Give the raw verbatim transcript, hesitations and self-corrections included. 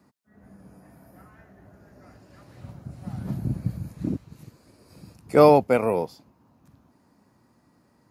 ¿Qué hubo, perros?